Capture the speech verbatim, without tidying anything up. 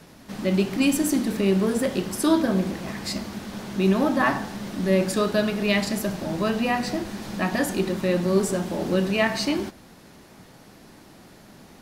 The decreases which favors the exothermic reaction. We know that the exothermic reaction is a forward reaction, that is, it favors a forward reaction.